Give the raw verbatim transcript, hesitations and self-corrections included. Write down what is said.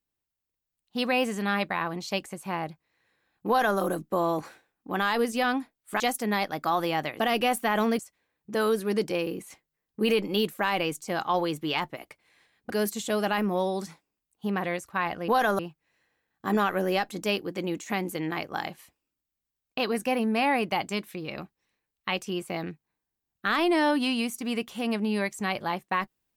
He raises an eyebrow and shakes his head. What a load of bull. When I was young, just a night like all the others. But I guess that only... Those were the days. We didn't need Fridays to always be epic. It goes to show that I'm old, he mutters quietly. What a... I'm not really up to date with the new trends in nightlife. It was getting married that did for you. I tease him. I know you used to be the king of New York's nightlife back...